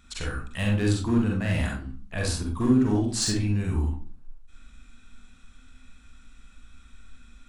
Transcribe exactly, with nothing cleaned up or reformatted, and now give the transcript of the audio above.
and as good a man as the good old city knew.